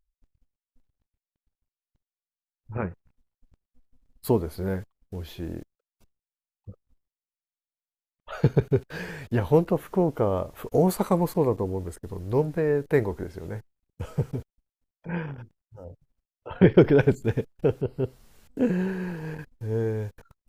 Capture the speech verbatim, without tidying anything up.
はい。そうですね。美味しい。いや、本当福岡、ふ大阪もそうだと思うんですけど、のんべえ天国ですよね。はい。よくないですね。ええ